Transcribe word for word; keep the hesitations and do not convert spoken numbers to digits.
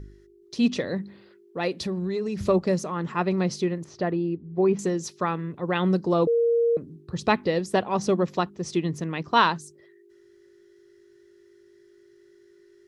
teacher, right, to really focus on having my students study voices from around the globe, perspectives that also reflect the students in my class.